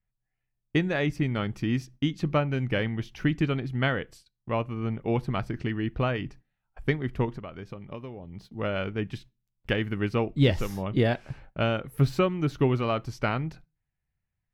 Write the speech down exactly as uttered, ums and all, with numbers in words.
In the eighteen nineties, each abandoned game was treated on its merits rather than automatically replayed. I think we've talked about this on other ones where they just gave the result yes, to someone. Yeah. Uh, for some, the score was allowed to stand.